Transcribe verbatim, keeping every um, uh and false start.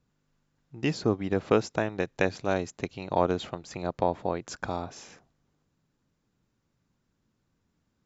this will be the first time that Tesla is taking orders from Singapore for its cars